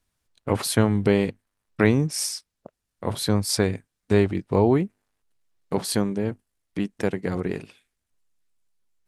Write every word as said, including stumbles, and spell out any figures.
Opción B, Prince. Opción C, David Bowie. Opción D, Peter Gabriel.